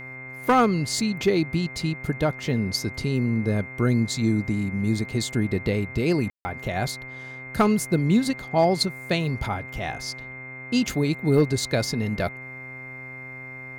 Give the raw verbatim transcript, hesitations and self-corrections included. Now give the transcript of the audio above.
From C J B T Productions, the team that brings you the Music History Today Daily podcast, comes the Music Halls of Fame podcast. Each week, we'll discuss an induction.